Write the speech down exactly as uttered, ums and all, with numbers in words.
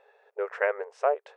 No tram in sight.